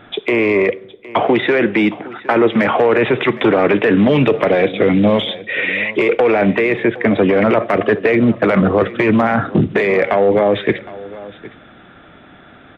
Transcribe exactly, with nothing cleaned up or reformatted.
eh, a juicio del B I D, a los mejores estructuradores del mundo para esto, unos eh, holandeses que nos ayudan a la parte técnica, la mejor firma de abogados que